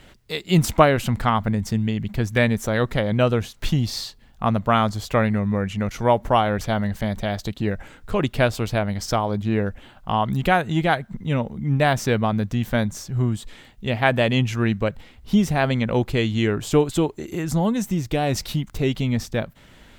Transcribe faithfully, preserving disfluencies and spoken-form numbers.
inspire some confidence in me, because then it's like, okay, another piece on the Browns is starting to emerge. You know, Terrell Pryor is having a fantastic year. Cody Kessler's having a solid year. Um, you got you got you know Nassib on the defense, who's yeah had that injury, but he's having an okay year. So so as long as these guys keep taking a step,